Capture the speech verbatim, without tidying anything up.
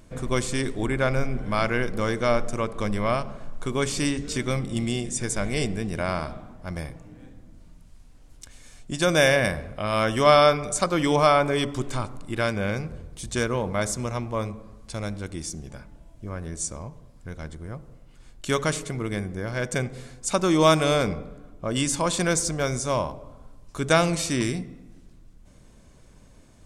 그것이 옳으라는 말을 너희가 들었거니와 그것이 지금 이미 세상에 있느니라. 아멘. 이전에 요한, 사도 요한의 부탁이라는 주제로 말씀을 한번 전한 적이 있습니다. 요한 일서를 가지고요. 기억하실지 모르겠는데요. 하여튼 사도 요한은 이 서신을 쓰면서 그 당시